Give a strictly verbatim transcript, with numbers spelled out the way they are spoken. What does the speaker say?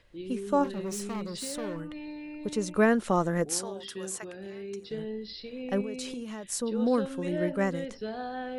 He thought of his father's sword, which his grandfather had sold to a second-hand dealer, and which he had so mournfully regretted.